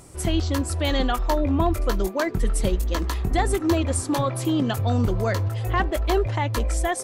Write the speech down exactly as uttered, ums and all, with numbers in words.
Spanning a whole month for the work to take in. Designate a small team to own the work. Have the impact accessible.